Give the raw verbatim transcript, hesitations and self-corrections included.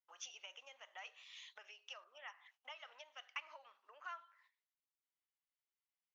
của chị về cái nhân vật đấy. Bởi vì kiểu như là đây là một nhân vật anh hùng đúng không?